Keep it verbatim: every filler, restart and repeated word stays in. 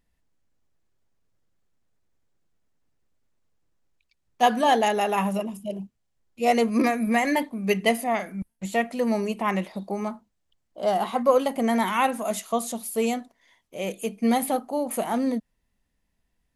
طب لا لا لا لا، هسألك سؤال. يعني بما بما انك بتدافع بشكل مميت عن الحكومة، آه، احب اقول لك ان انا اعرف اشخاص شخصيا آه، اتمسكوا في امن